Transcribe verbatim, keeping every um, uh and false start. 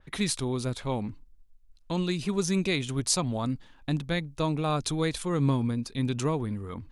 Christo was at home. Only he was engaged with someone and begged Danglars to wait for a moment in the drawing room.